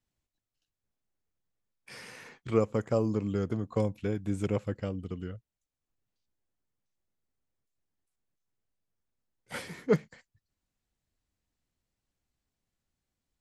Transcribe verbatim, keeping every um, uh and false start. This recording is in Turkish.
Rafa kaldırılıyor değil mi? Komple dizi rafa kaldırılıyor.